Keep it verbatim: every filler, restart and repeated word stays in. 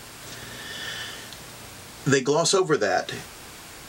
They gloss over that